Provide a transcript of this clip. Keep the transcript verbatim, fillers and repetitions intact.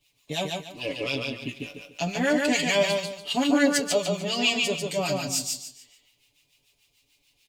Yep. America has hundreds of millions of guns.